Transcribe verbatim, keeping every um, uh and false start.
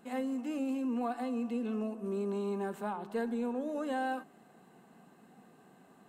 أيديهم وأيدي المؤمنين فاعتبروا يا